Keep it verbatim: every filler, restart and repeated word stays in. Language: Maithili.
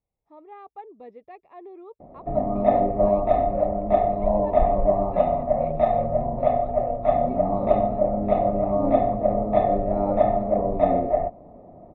हमरा अपन बजटक अनुरूप आ पसिन्नक बाइक जखन मिलैत अछि तखन मन रोमांचित भऽ गेल।